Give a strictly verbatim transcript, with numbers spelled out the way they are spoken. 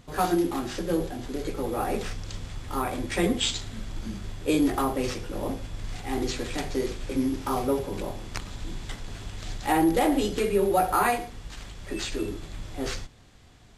Covenant on civil and political rights are entrenched in our basic law and is reflected in our local law. And let me give you what I construe as